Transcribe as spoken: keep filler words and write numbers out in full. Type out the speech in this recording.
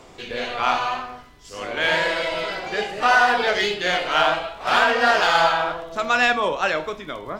Des rats sur l'air, des fans de rats, ah là là. Ça m'en est un mot. Allez, on continue. Hein.